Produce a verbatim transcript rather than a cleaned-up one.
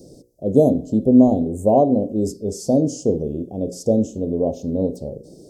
Again, keep in mind, Wagner is essentially an extension of the Russian military.